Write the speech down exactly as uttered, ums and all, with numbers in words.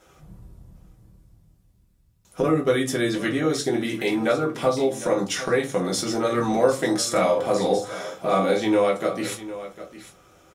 Hello everybody, today's video is going to be another puzzle from Trayfun. This is another morphing style puzzle. Um, as you know, I've got the